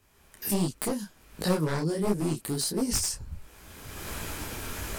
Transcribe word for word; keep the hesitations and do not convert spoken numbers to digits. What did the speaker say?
Vike, der var dere i ukevis.